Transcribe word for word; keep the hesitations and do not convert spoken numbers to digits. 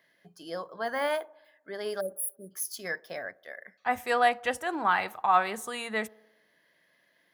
deal with it really like speaks to your character. I feel like just in life, obviously there's